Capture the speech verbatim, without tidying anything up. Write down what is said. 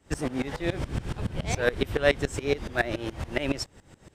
in YouTube. Okay. So if you like to see it, my name is